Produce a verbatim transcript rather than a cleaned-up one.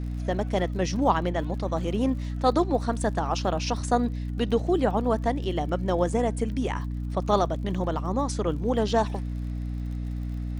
تمكنت مجموعة من المتظاهرين تضم خمسة عشر شخصا بالدخول عنوة إلى مبنى وزارة البيئة، فطلبت منهم العناصر المولجة